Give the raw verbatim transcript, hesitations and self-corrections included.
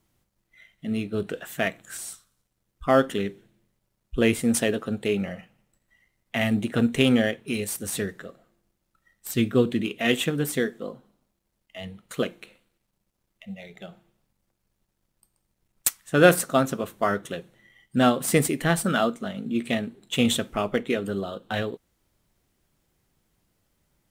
and you go to Effects, Power Clip, place inside the container, and the container is the circle. So you go to the edge of the circle and click, and there you go. So that's the concept of Power Clip. Now, since it has an outline, you can change the property of the